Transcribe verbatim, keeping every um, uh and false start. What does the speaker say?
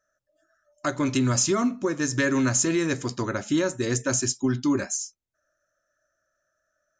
A continuación puedes ver una serie de fotografías de estas esculturas.